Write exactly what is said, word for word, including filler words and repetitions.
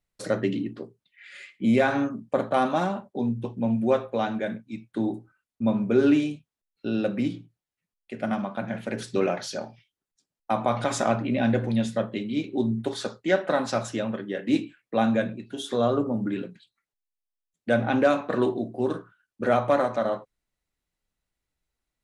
strategi itu. Yang pertama, untuk membuat pelanggan itu membeli lebih, kita namakan average dollar sell. Apakah saat ini Anda punya strategi untuk setiap transaksi yang terjadi, pelanggan itu selalu membeli lebih? Dan Anda perlu ukur berapa rata-rata